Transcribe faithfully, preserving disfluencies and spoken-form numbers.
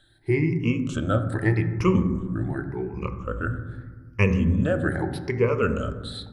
"He eats enough for Auntie too," remarked Old Nutcracker, "and he never helps to gather nuts."